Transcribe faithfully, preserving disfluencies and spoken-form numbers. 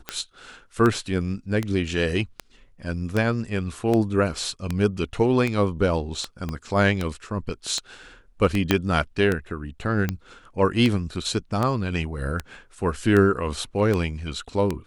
first in negligee, and then in full dress amid the tolling of bells and the clang of trumpets. But he did not dare to return, or even to sit down anywhere, for fear of spoiling his clothes.